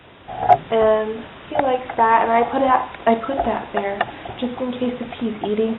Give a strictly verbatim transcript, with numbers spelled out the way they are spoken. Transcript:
and he likes that, and I put it I put that there just in case if he's eating